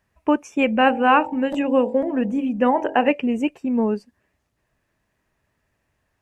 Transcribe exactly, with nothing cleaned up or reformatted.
Potiers bavards mesureront le dividende avec les ecchymoses.